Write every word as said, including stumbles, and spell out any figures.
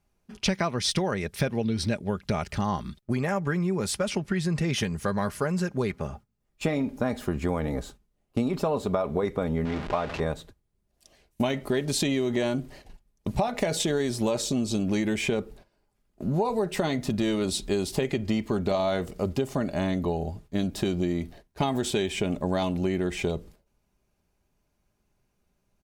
Check out our story at federal news network dot com. We now bring you a special presentation from our friends at W E P A. Shane, thanks for joining us. Can you tell us about W E P A and your new podcast? Mike, great to see you again. The podcast series, Lessons in Leadership, what we're trying to do is, is take a deeper dive, a different angle into the conversation around leadership.